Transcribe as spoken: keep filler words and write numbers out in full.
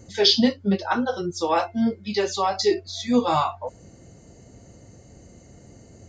verschnitten mit anderen Sorten wie der Sorte Syrah.